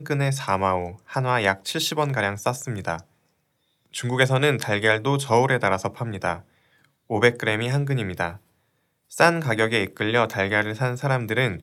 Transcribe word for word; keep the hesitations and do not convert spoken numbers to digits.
끈에 사마오, 한화 약 칠십 원가량 쌌습니다. 중국에서는 달걀도 저울에 달아서 팝니다. 오백 그램이 한 근입니다. 싼 가격에 이끌려 달걀을 산 사람들은